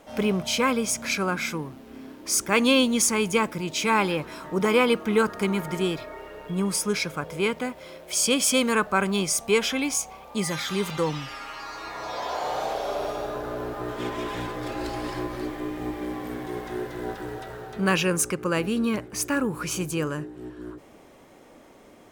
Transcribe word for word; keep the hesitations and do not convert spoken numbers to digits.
примчались к шалашу. С коней не сойдя кричали, ударяли плетками в дверь. Не услышав ответа, все семеро парней спешились и зашли в дом. На женской половине старуха сидела.